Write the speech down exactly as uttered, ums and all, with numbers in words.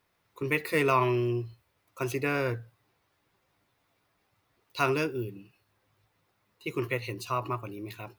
คุณเพชรเคยลอง consider ทางเลือกอื่นที่คุณเพชรเห็นชอบมากกว่านี้ไหมครับ